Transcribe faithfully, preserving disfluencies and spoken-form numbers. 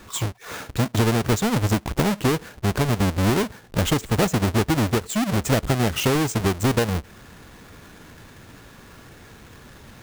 Puis j'avais l'impression, en vous écoutant, que dans le cas de B B A, la chose qu'il faut faire, c'est développer des vertus. Mais la première chose, c'est de dire, ben,